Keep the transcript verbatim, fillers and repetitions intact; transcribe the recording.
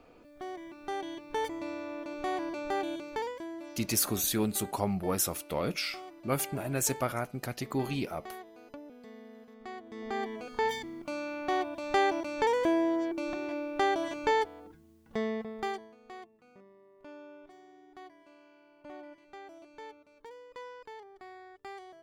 Die Diskussion zu Common Voice auf Deutsch läuft in einer separaten Kategorie ab.